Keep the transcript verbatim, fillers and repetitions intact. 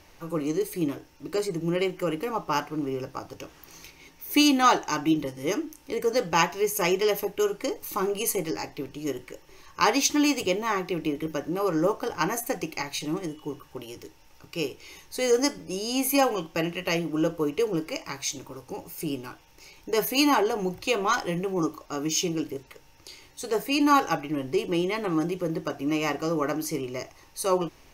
கூடியது phenol. Because இதுக்கு முன்னாடி இருக்க வரைக்கும் நம்ம பார்ட் ஒன் வீடியோவில் பார்த்துட்டோம். ஃபீனால் அப்படின்றது இதுக்கு வந்து பாக்டீரிசைடல் எஃபெக்டும் இருக்குது, ஃபங்கிசைடல் ஆக்டிவிட்டியும் இருக்குது. அடிஷ்னலி இதுக்கு என்ன ஆக்டிவிட்டி இருக்குதுன்னு பார்த்தீங்கன்னா ஒரு லோக்கல் அனஸ்தட்டிக் ஆக்ஷனும் இதுக்கு கொடுக்கக்கூடியது. ஓகே, ஸோ இது வந்து ஈஸியாக உங்களுக்கு பெனிட்ரேட் ஆகி உள்ளே போயிட்டு உங்களுக்கு ஆக்ஷன் கொடுக்கும் ஃபீனால். இந்த ஃபீனாலில் முக்கியமாக ரெண்டு மூணு விஷயங்கள் இருக்குது. ஸோ இந்த ஃபீனால் அப்படின்னு வந்து மெயினாக நம்ம வந்து இப்போ வந்து பார்த்திங்கன்னா யாருக்காவது உடம்பு சரியில்லை, ஸோ அவங்களுக்கு